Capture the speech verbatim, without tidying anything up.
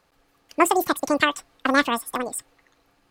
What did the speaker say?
Most of these texts became part of an aphorism still in use.